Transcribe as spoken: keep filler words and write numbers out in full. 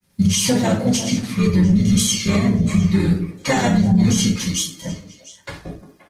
Il sera constitué de miliciens puis de carabiniers cyclistes.